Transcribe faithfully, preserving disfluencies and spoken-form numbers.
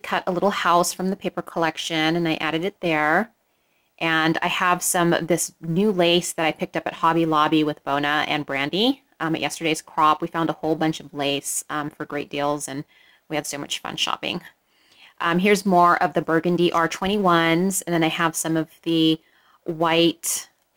cut a little house from the paper collection and I added it there. And I have some of this new lace that I picked up at Hobby Lobby with Bona and Brandy. Um, at yesterday's crop, we found a whole bunch of lace um, for great deals, and we had so much fun shopping. Um, here's more of the burgundy R twenty-ones, and then I have some of the white